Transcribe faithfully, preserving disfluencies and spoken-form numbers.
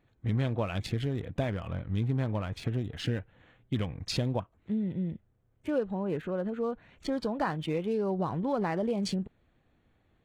名片过来，其实也代表了明信片过来，其实也是一种牵挂。嗯嗯，这位朋友也说了，他说其实总感觉这个网络来的恋情